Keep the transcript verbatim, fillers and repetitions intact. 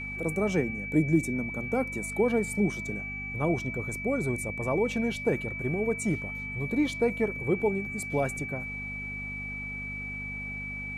Раздражение при длительном контакте с кожей слушателя. В наушниках используется позолоченный штекер прямого типа. Внутри штекер выполнен из пластика.